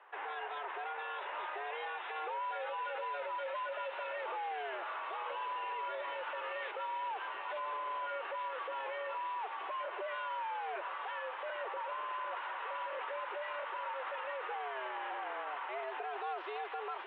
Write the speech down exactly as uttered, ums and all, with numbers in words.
El tres dos y esta